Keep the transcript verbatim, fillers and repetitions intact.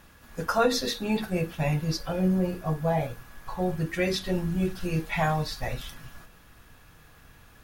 The closest nuclear plant is only away, called the Dresden Nuclear Power Station.